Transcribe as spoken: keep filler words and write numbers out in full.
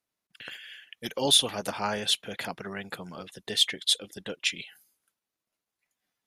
It also had the highest per capita income of the districts of the duchy.